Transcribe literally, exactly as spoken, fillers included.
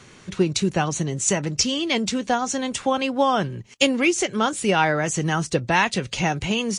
between two thousand seventeen and two thousand twenty-one. In recent months, the I R S announced a batch of campaigns